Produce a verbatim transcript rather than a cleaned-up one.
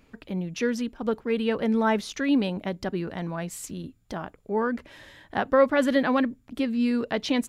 in New Jersey Public Radio and live streaming at W N Y C dot org. Uh, Borough President, I want to give you a chance